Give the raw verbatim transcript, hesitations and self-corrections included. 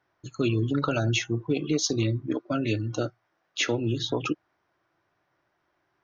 一个由英格兰球会列斯联有关联的球迷所组。